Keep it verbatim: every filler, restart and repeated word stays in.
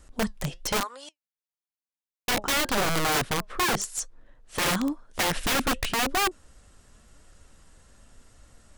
what they tell me, other rival priests, thou, their favorite pupil,